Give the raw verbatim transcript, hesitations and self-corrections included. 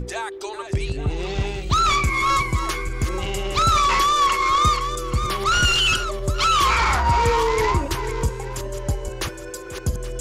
Doc on the beat.